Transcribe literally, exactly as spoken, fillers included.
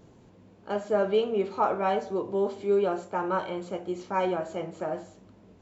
a serving with hot rice would both fill your stomach and satisfy your senses